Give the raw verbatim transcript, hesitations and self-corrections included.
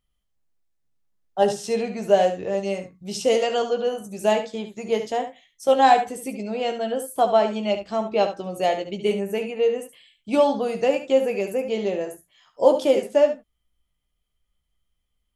Aşırı güzel. Hani bir şeyler alırız, güzel, keyifli geçer. Sonra ertesi gün uyanırız. Sabah yine kamp yaptığımız yerde bir denize gireriz. Yol boyu da geze geze geliriz. Okeyse